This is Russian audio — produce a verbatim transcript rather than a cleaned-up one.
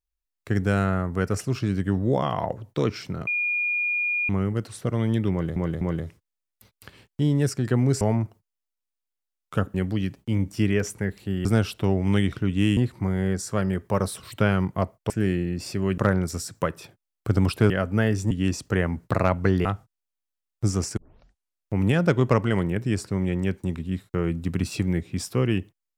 Когда вы это слушаете, такие: вау, точно. Мы в эту сторону не думали. Моли, моли. И несколько мыслей о том, как мне будет интересных. И знаю, что у многих людей мы с вами порассуждаем о том, если сегодня правильно засыпать. Потому что одна из них есть прям проблема засыпать. У меня такой проблемы нет, если у меня нет никаких депрессивных историй.